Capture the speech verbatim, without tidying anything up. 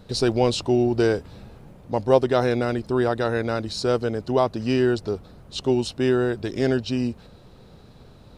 I can say one school that my brother got here in ninety-three, I got here in ninety-seven, and throughout the years, the school spirit, the energy,